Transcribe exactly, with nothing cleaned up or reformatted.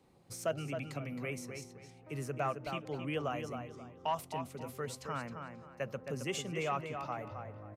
suddenly becoming racist. It is about people realizing, often for the first time, that the position they occupied